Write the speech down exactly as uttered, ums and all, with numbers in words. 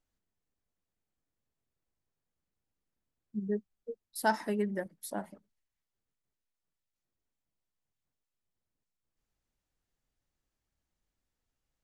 صح جدا، صح.